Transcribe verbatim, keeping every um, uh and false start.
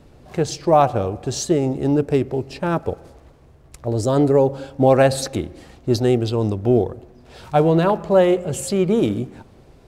castrato to sing in the papal chapel. Alessandro Moreschi, his name is on the board. I will now play a C D